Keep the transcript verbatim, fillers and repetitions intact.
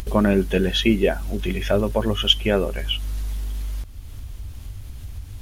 con el telesilla utilizado por los esquiadores.